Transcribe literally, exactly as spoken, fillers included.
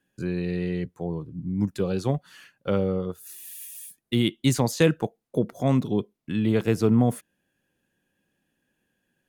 et pour moult raisons, euh, est essentiel pour comprendre les raisonnements